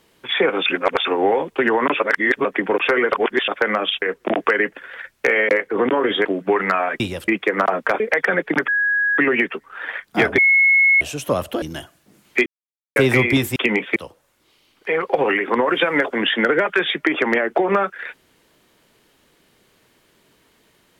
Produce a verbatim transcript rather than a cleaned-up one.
Θυσίαζε λίγο, φανταστώ εγώ, το γεγονός ότι προσέλεγε ένας που περί, ε, γνώριζε που μπορεί να γίνει και να κάνει, έκανε την επιλογή του. Α, γιατί, σωστό, αυτό είναι. Και ειδοποιηθεί. Ε, όλοι γνώριζαν, έχουν συνεργάτες, υπήρχε μια εικόνα.